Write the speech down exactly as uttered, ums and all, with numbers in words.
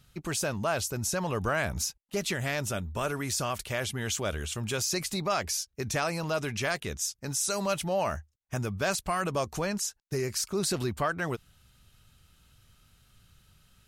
percent less than similar brands. Get your hands on buttery soft cashmere sweaters from just sixty bucks, Italian leather jackets, and so much more. And the best part about Quince, they exclusively partner with...